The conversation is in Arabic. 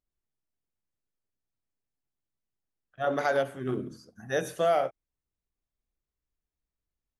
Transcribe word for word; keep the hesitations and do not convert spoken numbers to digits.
اهم حاجه الفلوس هتدفع.